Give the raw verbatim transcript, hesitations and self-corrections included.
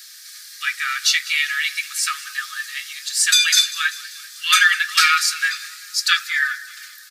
like uh, chicken or anything with salmonella in it. You can just simply put water in the glass and then stuff your